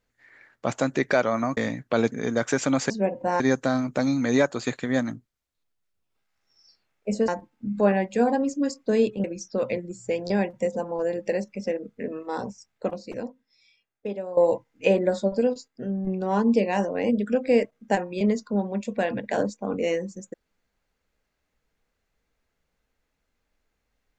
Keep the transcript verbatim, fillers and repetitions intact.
bastante caro, ¿no? Que para el, el acceso no Es verdad. sería tan, tan inmediato si es que vienen. Eso es, bueno, yo ahora mismo estoy, he visto el diseño, el Tesla Model tres, que es el, el más conocido, pero eh, los otros no han llegado, ¿eh? Yo creo que también es como mucho para el mercado estadounidense.